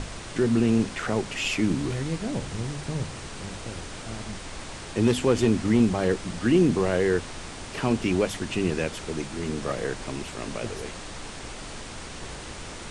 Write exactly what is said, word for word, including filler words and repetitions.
dribbling trout shoe. There you go. There you go. Um, and this was in Greenbrier, Greenbrier County, West Virginia. That's where the Greenbrier comes from, by the way.